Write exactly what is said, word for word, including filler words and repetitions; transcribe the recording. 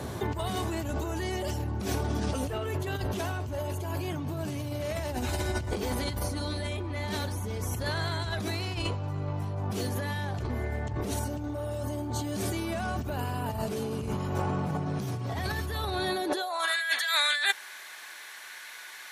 War with a bullet, a loaded gun, complex, target and bullet, yeah. Is it too late now to say sorry? Cause I'm missing more than just your body. And I don't, and I don't, and I don't.